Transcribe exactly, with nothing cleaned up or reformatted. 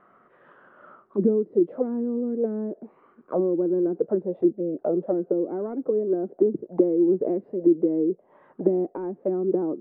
go to trial or not, or whether or not the person should be unturned. So ironically enough, this day was actually the day that I found out